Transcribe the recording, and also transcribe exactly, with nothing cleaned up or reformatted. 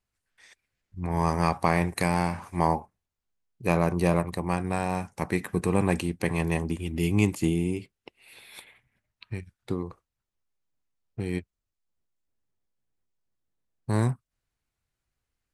Mau ngapain kah? Mau jalan-jalan kemana? Tapi kebetulan lagi pengen yang dingin-dingin sih. Itu. Itu. Hah?